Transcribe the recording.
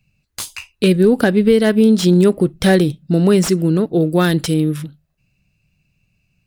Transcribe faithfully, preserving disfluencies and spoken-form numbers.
Ebiwuka bibeera bingi nnyo ku ttale mu mwezi guno ogwa Ntenvu.